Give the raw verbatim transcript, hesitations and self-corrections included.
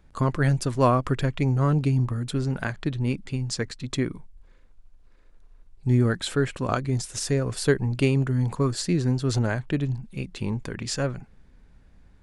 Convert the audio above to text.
Comprehensive law protecting non-game birds was enacted in eighteen sixty-two. New York's first law against the sale of certain game during close seasons was enacted in eighteen thirty-seven.